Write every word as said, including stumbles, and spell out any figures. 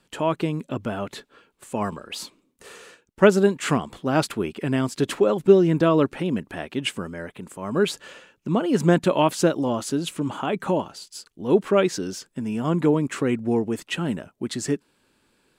talking about farmers. President Trump last week announced a twelve billion dollars payment package for American farmers. The money is meant to offset losses from high costs, low prices, and the ongoing trade war with China, which has hit